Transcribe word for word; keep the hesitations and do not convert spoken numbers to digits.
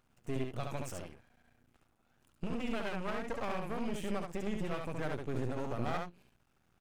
tu racontes ça. Nous dit Madame White, avant M. Martelly de rencontrer le président Obama,